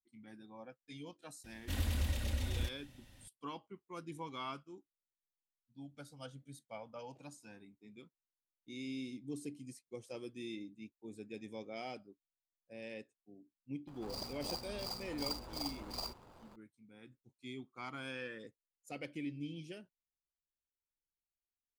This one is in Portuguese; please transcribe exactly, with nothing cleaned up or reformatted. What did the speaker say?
Breaking Bad agora, tem outra série que é do próprio pro advogado do personagem principal da outra série, entendeu? E você que disse que gostava de, de coisa de advogado, é, tipo, muito boa. Eu acho até melhor que, que Breaking Bad, porque o cara é, sabe aquele ninja?